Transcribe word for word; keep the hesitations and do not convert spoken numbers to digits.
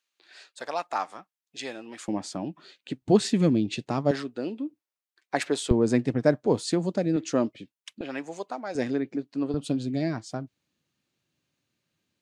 Só que ela estava gerando uma informação que possivelmente estava ajudando as pessoas a interpretarem, pô, se eu votaria no Trump, eu já nem vou votar mais, a Hillary Clinton tem noventa por cento de ganhar, sabe?